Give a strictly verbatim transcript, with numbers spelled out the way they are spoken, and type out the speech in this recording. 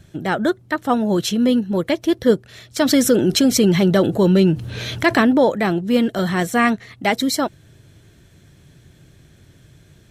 đạo đức tác phong Hồ Chí Minh một cách thiết thực trong xây dựng chương trình hành động của mình. Các cán bộ đảng viên ở Hà Giang đã chú trọng